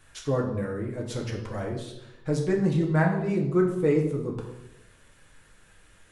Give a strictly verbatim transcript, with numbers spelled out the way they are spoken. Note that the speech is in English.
extraordinary at such a price has been the humanity and good faith of the